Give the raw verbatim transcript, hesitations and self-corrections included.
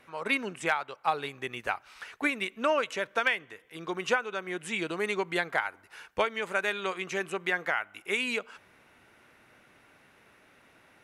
rinunziato alle indennità. Quindi noi certamente, incominciando da mio zio Domenico Biancardi, poi mio fratello Vincenzo Biancardi e io,